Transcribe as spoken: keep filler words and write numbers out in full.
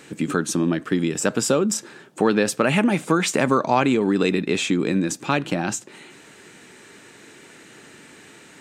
if you've heard some of my previous episodes for this, but I had my first ever audio-related issue in this podcast.